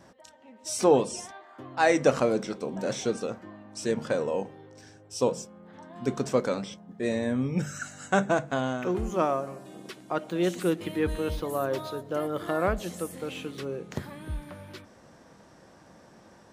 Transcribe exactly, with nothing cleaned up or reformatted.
סוס, היידה חרג'טוב, דה שזה, סיים חלו. סוס, да кутфаканш. Бим. Узар. Ответка тебе присылается. Да хараджи, то что